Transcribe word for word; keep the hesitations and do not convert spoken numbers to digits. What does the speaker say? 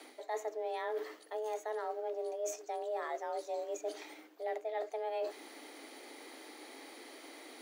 पता सच में यार कहीं ऐसा ना हो कि मैं ज़िंदगी से जंग ही हार जाऊँ। ज़िंदगी से लड़ते लड़ते मैं कहीं